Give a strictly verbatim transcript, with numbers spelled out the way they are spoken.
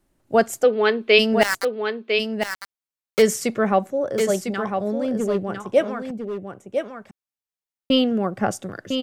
What's the one thing What's that the one thing that is super helpful is, is like super not helpful only do we like want to get more do we want to get more gain more customers